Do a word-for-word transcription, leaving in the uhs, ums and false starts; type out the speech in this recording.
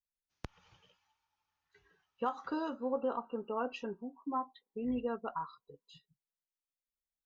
Jorke wurde auf dem deutschen Buchmarkt weniger beachtet.